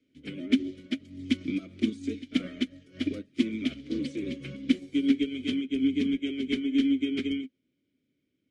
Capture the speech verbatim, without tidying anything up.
My pussy, what's in my pussy? Gimme, gimme, gimme, gimme, gimme, gimme, gimme, gimme, gimme, gimme.